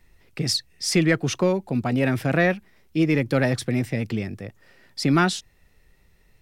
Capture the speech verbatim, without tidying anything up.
que es Silvia Cuscó, compañera en Ferrer y directora de experiencia de cliente. Sin más,